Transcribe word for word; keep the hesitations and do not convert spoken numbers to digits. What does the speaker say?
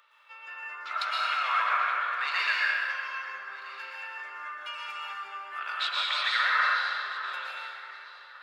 Smoke cigarettes.